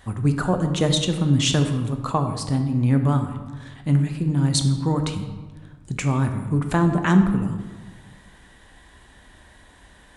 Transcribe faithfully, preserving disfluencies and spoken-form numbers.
But we caught a gesture from the chauffeur of a car standing nearby and recognized McGrorty, the driver who'd found the ampulla.